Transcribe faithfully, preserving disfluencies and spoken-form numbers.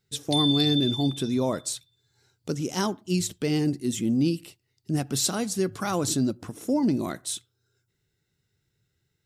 farmland and home to the arts. But the Out East Band is unique in that besides their prowess in the performing arts,